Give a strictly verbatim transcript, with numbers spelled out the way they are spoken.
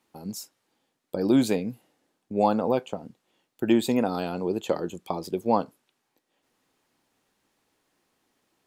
by losing one electron, producing an ion with a charge of positive one.